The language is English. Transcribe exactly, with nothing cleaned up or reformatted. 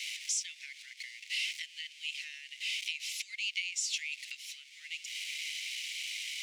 snowpack record, and then we had a forty-day streak of flood warnings.